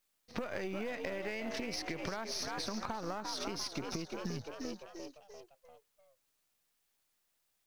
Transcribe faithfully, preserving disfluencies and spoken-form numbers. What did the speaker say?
Bøye er en fiskeplass som kalles Fiskepytten.